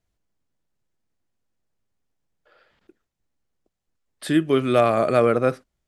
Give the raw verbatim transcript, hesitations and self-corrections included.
Sí, pues la, la verdad